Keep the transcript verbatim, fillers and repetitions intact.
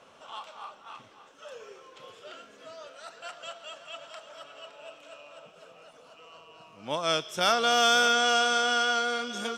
مؤتلا